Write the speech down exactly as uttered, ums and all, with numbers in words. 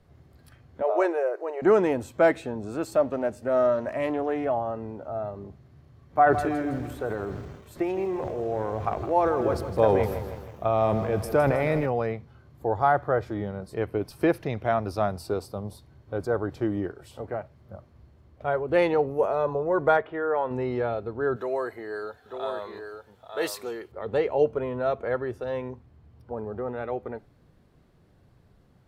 Now, when the, when you're doing the inspections, is this something that's done annually on um, fire tubes that are steam or hot water? Or what's both? Um, it's done annually for high pressure units. If it's fifteen pound design systems, that's every two years. Okay. Yeah. All right. Well, Daniel, um, when we're back here on the uh, the rear door here, door um, here, basically, are they opening up everything when we're doing that opening?